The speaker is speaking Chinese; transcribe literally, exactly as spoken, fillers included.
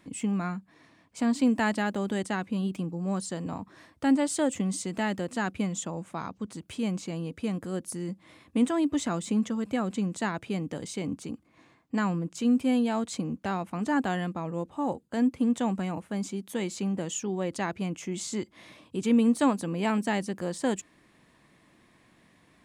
讯吗？相信大家都对诈骗议题不陌生哦，但在社群时代的诈骗手法不止骗钱也骗个资，民众一不小心就会掉进诈骗的陷阱。那我们今天邀请到防诈达人保罗 Paul 跟听众朋友分析最新的数位诈骗趋势，以及民众怎么样在这个社群